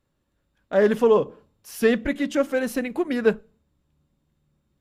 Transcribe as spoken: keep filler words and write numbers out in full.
Aí ele falou, sempre que te oferecerem comida.